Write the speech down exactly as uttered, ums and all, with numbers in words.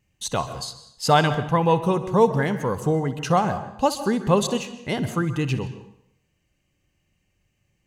Stoffice. Sign up with promo code PROGRAM for a four-week trial, plus free postage and a free digital.